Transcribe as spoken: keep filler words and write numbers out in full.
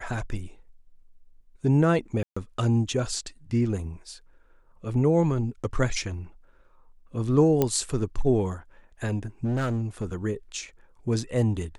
happy. The nightmare of unjust dealings, of Norman oppression, of laws for the poor and none for the rich, was ended.